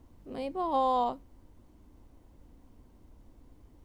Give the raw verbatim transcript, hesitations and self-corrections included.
ไม่บอก